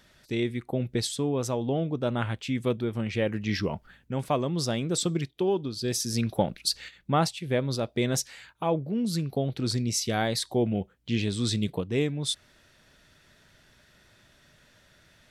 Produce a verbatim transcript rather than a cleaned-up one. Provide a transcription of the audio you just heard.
teve com pessoas ao longo da narrativa do Evangelho de João. Não falamos ainda sobre todos esses encontros, mas tivemos apenas alguns encontros iniciais, como de Jesus e Nicodemos,